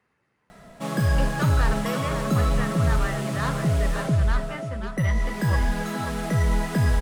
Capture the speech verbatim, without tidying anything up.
Estos carteles muestran una variedad de personajes en diferentes formas.